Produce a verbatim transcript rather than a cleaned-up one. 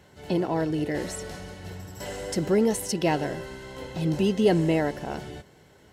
in our leaders to bring us together and be the America